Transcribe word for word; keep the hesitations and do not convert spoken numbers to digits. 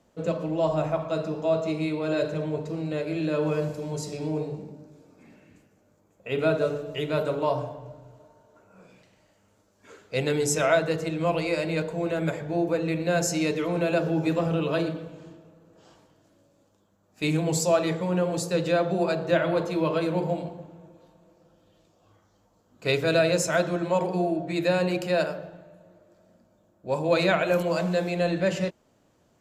اتقوا الله حق تقاته ولا تموتن إلا وأنتم مسلمون. عباد, عباد الله، إن من سعادة المرء أن يكون محبوبا للناس يدعون له بظهر الغيب، فيهم الصالحون مستجابو الدعوة وغيرهم. كيف لا يسعد المرء بذلك وهو يعلم أن من البشر